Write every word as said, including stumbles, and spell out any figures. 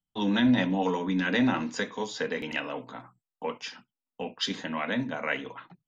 Emadunen hemoglobinaren antzeko zeregina dauka, hots, oxigenoaren garraioa.